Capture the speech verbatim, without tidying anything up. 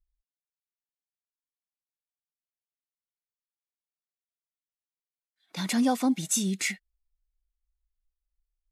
两张药方笔记一致。